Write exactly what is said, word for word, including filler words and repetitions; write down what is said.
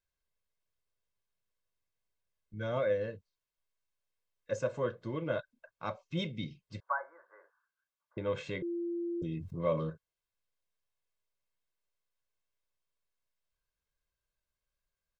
Não, é. Essa fortuna, a P I B de países que não chega no valor.